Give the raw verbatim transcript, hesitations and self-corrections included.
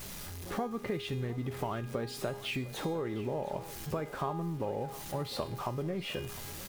Provocation may be defined by statutory law, by common law, or some combination.